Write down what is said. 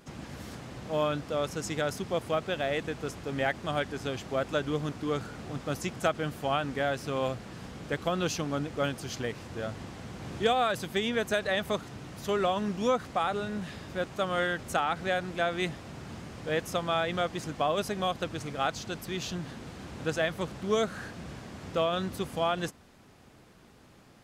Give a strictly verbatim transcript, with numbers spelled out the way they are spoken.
Und da ist er sich auch super vorbereitet. Das, da merkt man halt, dass er ein Sportler durch und durch. Und man sieht es auch beim Fahren, gell? Also der kann das schon gar nicht, gar nicht so schlecht. Ja, ja, also für ihn wird es halt einfach so lang durchpaddeln, wird einmal zart werden, glaube ich. Weil jetzt haben wir immer ein bisschen Pause gemacht, ein bisschen Gratsch dazwischen. Und das einfach durch dann zu fahren.